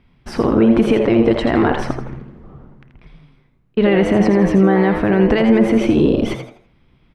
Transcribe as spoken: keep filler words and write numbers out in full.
veintisiete, veintiocho de marzo. Y regresé hace una semana, fueron tres meses y